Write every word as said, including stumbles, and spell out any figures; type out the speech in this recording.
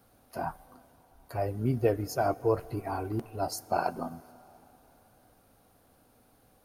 kaj mi devis alporti al li la spadon.